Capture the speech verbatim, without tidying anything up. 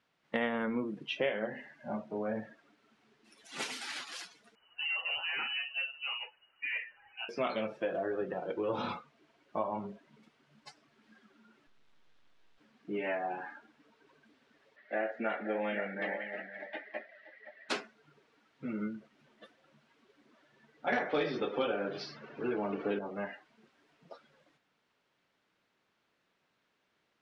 and move the chair out the way. It's not gonna fit. I really doubt it will. Um. Yeah. That's not going in there. Hmm. I got places to put it. I just really wanted to put it on there.